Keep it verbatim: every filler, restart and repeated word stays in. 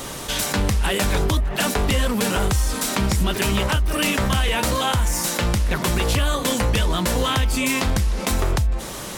А я как будто в первый раз смотрю, не отрывая глаз, как по причалу в белом платье.